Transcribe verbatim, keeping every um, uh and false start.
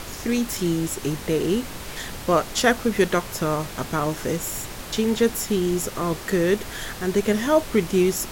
three teas a day, but check with your doctor about this. Ginger teas are good and they can help reduce